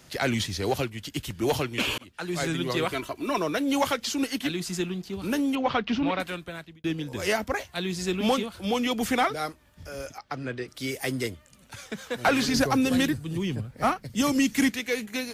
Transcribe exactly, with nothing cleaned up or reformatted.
ci Aliou Cissé waxal ñu ci équipe bi waxal ñu ci Aliou Cissé luñ ci wax non non nañ ñu waxal ci suñu équipe Aliou Cissé luñ ci wax nañ ñu waxal ci suñu moo raté woon penalty bi deux mille deux et après Aliou Cissé luñ ci wax moo yóbbu final am na de kii ay njeñ Aliou Cissé am na mérite ah yow mi critiquer